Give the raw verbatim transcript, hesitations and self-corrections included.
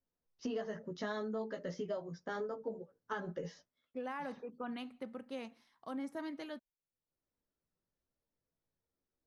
sigas escuchando, que te siga gustando como antes. Claro, que conecte, porque honestamente lo